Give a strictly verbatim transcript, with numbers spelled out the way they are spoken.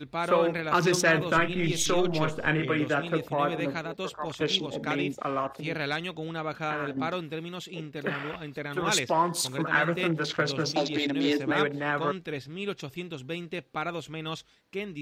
So, as I said, thank you so much to anybody that took part in the competition. It means a lot to me. Cierra el año con una bajada del paro en términos interanuales. The response from everything this Christmas has been amazing. I would never con tres mil ochocientos veinte parados menos que en